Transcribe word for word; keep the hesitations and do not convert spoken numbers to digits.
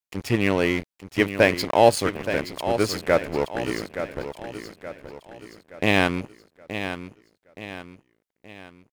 continually give thanks in all circumstances, for this is God's will for you. And, and, and, and, and,